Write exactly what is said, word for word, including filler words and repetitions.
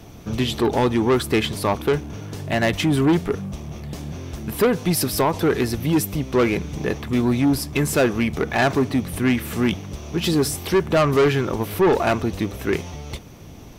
digital audio workstation software, and I choose Reaper. The third piece of software is a V S T plugin that we will use inside Reaper, Amplitude three Free, which is a stripped down version of a full Amplitude three.